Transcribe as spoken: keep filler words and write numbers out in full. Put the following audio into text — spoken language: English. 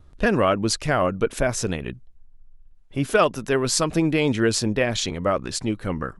Penrod was cowed but fascinated. He felt that there was something dangerous and dashing about this newcomer.